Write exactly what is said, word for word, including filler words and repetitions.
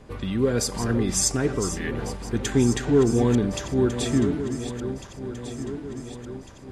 The U S Army sniper manual between Tour one and Tour two.